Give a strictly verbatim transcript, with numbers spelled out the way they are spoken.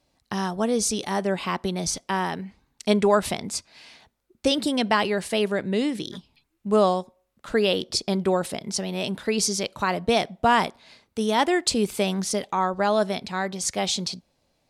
uh, what is the other happiness? Um, endorphins. Thinking about your favorite movie will create endorphins. I mean, it increases it quite a bit. But the other two things that are relevant to our discussion to,